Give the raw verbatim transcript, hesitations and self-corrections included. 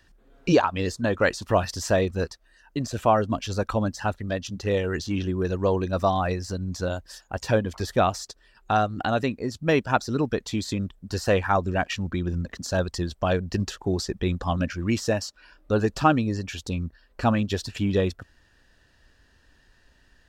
Yeah, I mean, it's no great surprise to say that insofar as much as the comments have been mentioned here, it's usually with a rolling of eyes and uh, a tone of disgust. Um, and I think it's maybe perhaps a little bit too soon to say how the reaction will be within the Conservatives, by dint, of course, it being parliamentary recess. But the timing is interesting, coming just a few days